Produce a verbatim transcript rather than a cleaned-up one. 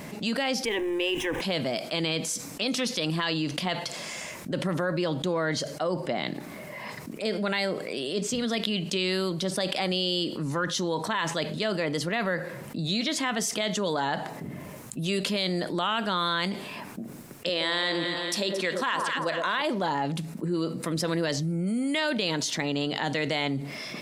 You guys did a major pivot, and it's interesting how you've kept the proverbial doors open. It, when I, it seems like you do just like any virtual class, like yoga, this, whatever. You just have a schedule up. You can log on and take your class. What I loved, who from someone who has no dance training other than